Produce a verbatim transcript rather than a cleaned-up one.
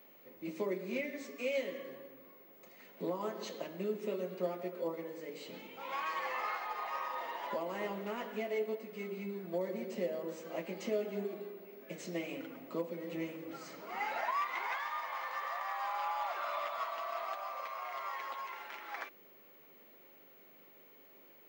before years end, launch a new philanthropic organization. While I am not yet able to give you more details, I can tell you its name. Go for your dreams.